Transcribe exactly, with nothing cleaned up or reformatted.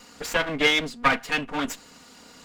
seven games by ten points.